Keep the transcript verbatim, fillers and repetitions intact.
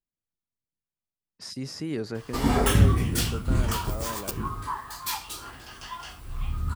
Sí, sí, o sea, es que nunca había visto tan alejado de la vida.